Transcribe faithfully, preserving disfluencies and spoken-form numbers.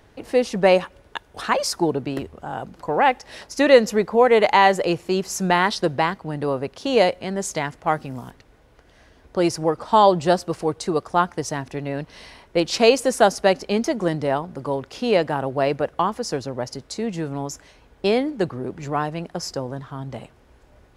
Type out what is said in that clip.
Fish Bay High School, to be uh, correct. Students recorded as a thief smashed the back window of a Kia in the staff parking lot. Police were called just before two o'clock this afternoon. They chased the suspect into Glendale. The gold Kia got away, but officers arrested two juveniles in the group driving a stolen Hyundai.